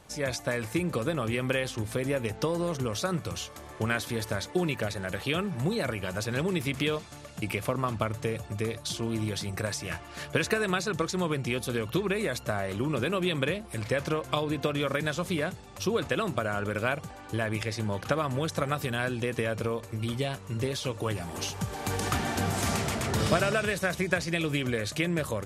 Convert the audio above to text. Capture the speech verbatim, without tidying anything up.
y hasta el cinco de noviembre su Feria de Todos los Santos, unas fiestas únicas en la región, muy arraigadas en el municipio y que forman parte de su idiosincrasia. Pero es que además el próximo veintiocho de octubre y hasta el uno de noviembre, el Teatro Auditorio Reina Sofía sube el telón para albergar la vigésima octava Muestra Nacional de Teatro Villa de Socuéllamos. Para hablar de estas citas ineludibles, ¿quién mejor